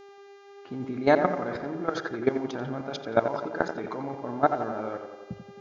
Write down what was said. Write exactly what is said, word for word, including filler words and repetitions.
Quintiliano, por ejemplo, escribió muchas notas pedagógicas de cómo formar al orador.